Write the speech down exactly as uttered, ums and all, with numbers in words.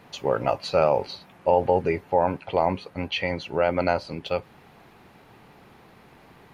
These were not cells, although they formed clumps and chains reminiscent of